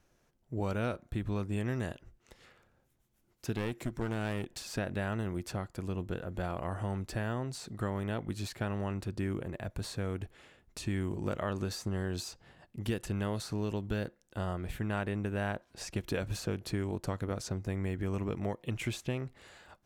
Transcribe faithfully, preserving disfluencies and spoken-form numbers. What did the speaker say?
What up, people of the internet? Today, Cooper and I sat down and we talked a little bit about our hometowns growing up. We just kind of wanted to do an episode to let our listeners get to know us a little bit. Um, if you're not into that, skip to episode two. We'll talk about something maybe a little bit more interesting.